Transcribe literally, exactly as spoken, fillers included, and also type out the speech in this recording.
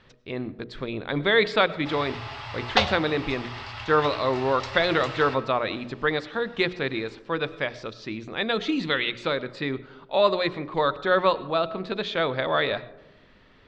in between. I'm very excited to be joined by three-time Olympian Derval O'Rourke, founder of Derval dot I E, to bring us her gift ideas for the festive season. I know she's very excited too, all the way from Cork. Derval, welcome to the show. How are you?